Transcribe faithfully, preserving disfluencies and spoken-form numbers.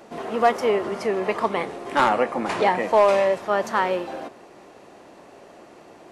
You want to to recommend? Ah, recommend. Yeah, okay. for for Thai